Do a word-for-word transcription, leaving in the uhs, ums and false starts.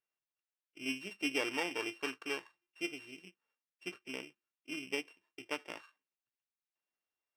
Il existe également dans les folklores kirghize, turkmène, ouzbek et tatar.